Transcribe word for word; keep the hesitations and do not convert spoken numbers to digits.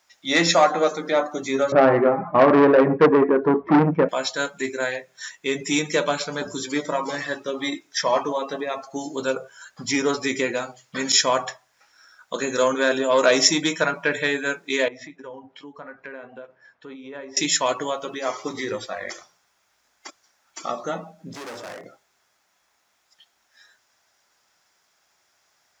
ये शॉर्ट हुआ तो क्या आपको जीरो आएगा, और ये लाइन पे देखे तो तीन कैपेसिटर दिख रहा है। ये तीन कैपेसिटर में कुछ भी प्रॉब्लम है तो भी शॉर्ट हुआ तो भी आपको उधर जीरो दिखेगा, mean short. Okay, ground value, और आईसी भी कनेक्टेड है इधर, ये आईसी ग्राउंड थ्रू कनेक्टेड है अंदर, तो ये आईसी शॉर्ट हुआ तो भी आपको जीरो आएगा, आपका जीरो आएगा।